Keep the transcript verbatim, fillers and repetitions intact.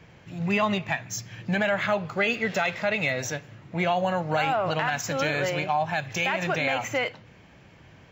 we all need pens. No matter how great your die cutting is, we all want to write oh, little absolutely. messages. We all have day That's in and day out. That's what makes it